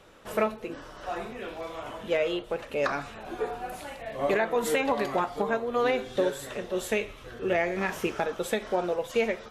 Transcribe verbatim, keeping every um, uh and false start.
frosting. Y ahí pues queda. Yo le aconsejo que cojan uno de estos, entonces le hagan así, para entonces cuando lo cierren